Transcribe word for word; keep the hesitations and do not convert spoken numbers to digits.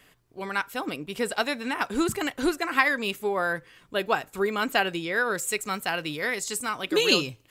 when we're not filming, because other than that, who's gonna who's gonna hire me for like what three months out of the year or six months out of the year? It's just not like a me. real